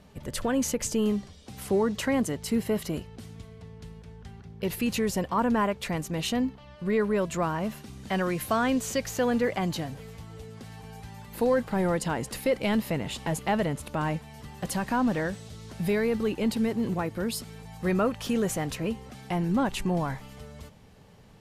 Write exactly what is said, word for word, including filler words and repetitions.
the twenty sixteen Ford Transit two fifty. It features an automatic transmission, rear-wheel drive, and a refined six-cylinder engine. Ford prioritized fit and finish as evidenced by a tachometer, variably intermittent wipers, remote keyless entry, and much more.